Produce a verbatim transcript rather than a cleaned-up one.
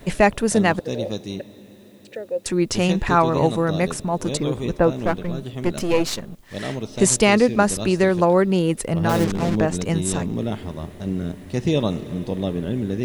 Effect was inevitable. Struggled to retain power over a mixed multitude without suffering vitiation. His standard must be their lower needs and not his own best insight.